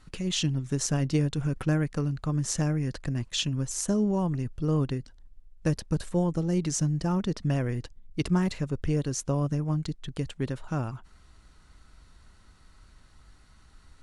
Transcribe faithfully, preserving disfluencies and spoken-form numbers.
The of this idea to her clerical and commissariat connection was so warmly applauded that but for the lady's undoubted merit it might have appeared as though they wanted to get rid of her.